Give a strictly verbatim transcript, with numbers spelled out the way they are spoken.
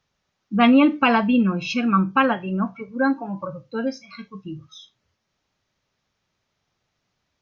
Daniel Palladino y Sherman Palladino figuran como productores ejecutivos.